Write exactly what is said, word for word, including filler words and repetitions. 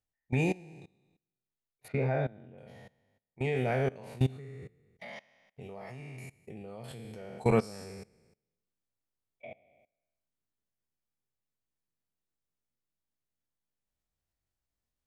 مين فيها ال- مين اللاعب الأفريقي الوحيد اللي واخد كرة ذهبية؟